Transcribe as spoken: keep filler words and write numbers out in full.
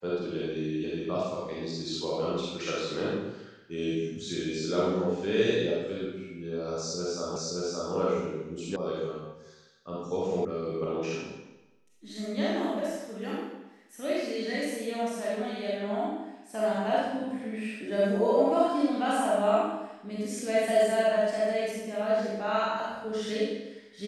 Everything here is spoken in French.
En fait, il y a des il y a des bars qui organisent des soirées un petit peu chaque semaine et du coup, c'est c'est là où j'en fais et après depuis assez récem assez récemment, là, je je me suis mis avec un un prof en heu, pas loin de chez moi. Génial, en vrai, c'est trop bien. C'est vrai que j'ai déjà essayé en salon également, ça m'a pas trop plu, j'avoue. O encore Kizomba, ça va, mais tout ce qui va être salsa, bachata et cetera, j'ai pas accroché. J'ai